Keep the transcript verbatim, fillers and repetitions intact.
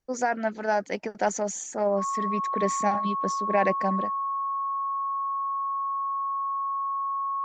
usar, na verdade, aquilo está só, só a servir de decoração e para segurar a câmara.